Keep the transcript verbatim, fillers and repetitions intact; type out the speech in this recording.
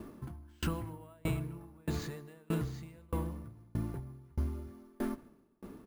solo hay nubes en el cielo.